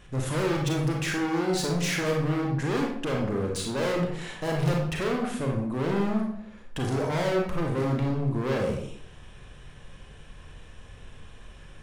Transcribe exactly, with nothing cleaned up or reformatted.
The foliage of the trees and shrubbery drooped under its load and had turned from green to the all-pervading gray.